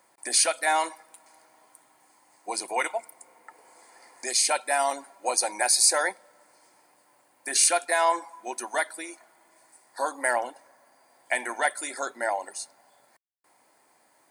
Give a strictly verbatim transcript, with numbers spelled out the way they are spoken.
This shutdown was avoidable. This shutdown was unnecessary. This shutdown will directly hurt Maryland and directly hurt Marylanders.